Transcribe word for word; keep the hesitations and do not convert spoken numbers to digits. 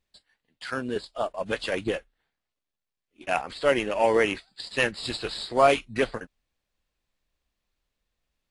and turn this up. I'll bet you I get, yeah, I'm starting to already sense just a slight difference